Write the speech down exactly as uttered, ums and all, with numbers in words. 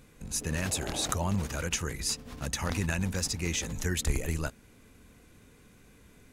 Then answers gone without a trace. A Target nine investigation Thursday at eleven.